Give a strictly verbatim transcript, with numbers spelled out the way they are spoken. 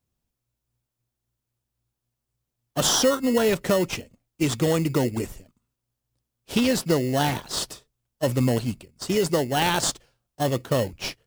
A certain way of coaching is going to go with him. He is the last of the Mohicans. He is the last of a coach